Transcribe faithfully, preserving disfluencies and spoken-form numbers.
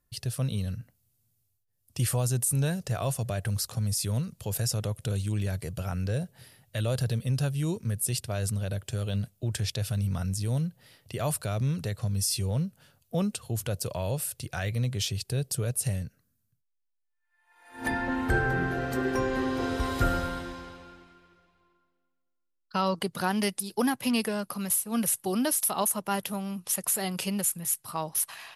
von Ihnen. Die Vorsitzende der Aufarbeitungskommission, Professor Doktor Julia Gebrande, erläutert im Interview mit Sichtweisen-Redakteurin Ute Stefanie Mansion die Aufgaben der Kommission und ruft dazu auf, die eigene Geschichte zu erzählen. Frau Gebrande, die unabhängige Kommission des Bundes zur Aufarbeitung sexuellen Kindesmissbrauchs